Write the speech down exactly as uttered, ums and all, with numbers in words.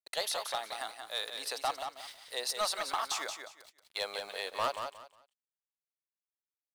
begrebsafklaring det her, øh, lige til at starte med. Øh, sådan noget som en martyr. Jamen, øh, martyr.